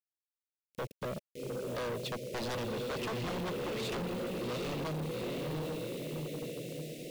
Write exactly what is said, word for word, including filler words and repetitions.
çok da e, çok beceremedi. Çok